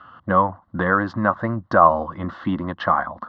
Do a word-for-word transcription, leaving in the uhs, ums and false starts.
No, there is nothing dull in feeding a child.